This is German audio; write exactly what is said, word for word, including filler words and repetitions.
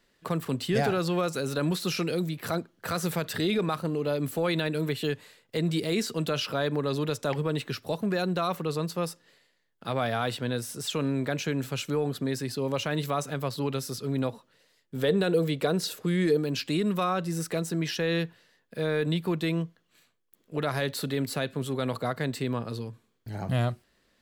konfrontiert ja. oder sowas. Also da musst du schon irgendwie krank, krasse Verträge machen oder im Vorhinein irgendwelche N D As unterschreiben oder so, dass darüber nicht gesprochen werden darf oder sonst was. Aber ja, ich meine, es ist schon ganz schön verschwörungsmäßig so. Wahrscheinlich war es einfach so, dass es irgendwie noch, wenn dann irgendwie ganz früh im Entstehen war, dieses ganze Michelle-Nico-Ding. Oder halt zu dem Zeitpunkt sogar noch gar kein Thema. Also ja. ja.